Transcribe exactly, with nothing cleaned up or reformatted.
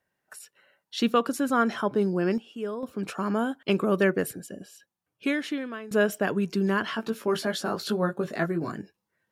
She focuses on helping women heal from trauma and grow their businesses. Here she reminds us that we do not have to force ourselves to work with everyone.